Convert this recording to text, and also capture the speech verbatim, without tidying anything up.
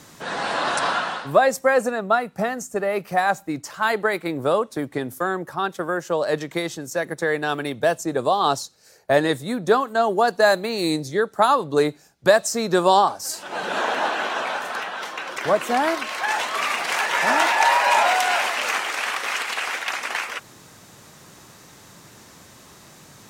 Vice President Mike Pence today cast the tie-breaking vote to confirm controversial Education Secretary nominee Betsy DeVos. And if you don't know what that means, you're probably Betsy DeVos. What's that? Huh?